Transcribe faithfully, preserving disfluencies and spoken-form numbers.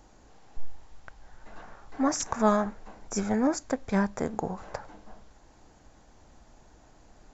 москва девяносто пятый год